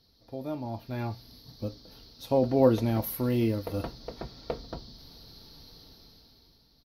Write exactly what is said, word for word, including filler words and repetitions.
Pull them off now, but this whole board is now free of the